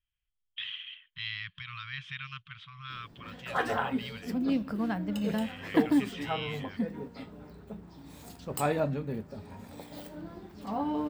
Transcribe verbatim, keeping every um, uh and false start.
Eh, pero a la vez era una persona, por así decirlo, libre. 손님, 그건 안 됩니다. 혹시 차로 막 때리겠다. 저 바위 안정되겠다. 어.